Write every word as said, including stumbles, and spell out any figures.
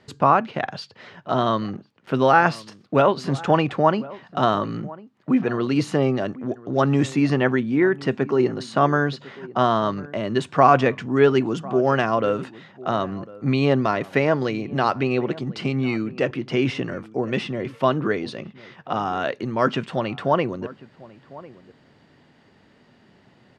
podcast. Um, for the last, well, since twenty twenty, um, we've been releasing a, one new season every year, typically in the summers. Um, and this project really was born out of um, me and my family not being able to continue deputation or, or missionary fundraising uh, in March of twenty twenty when the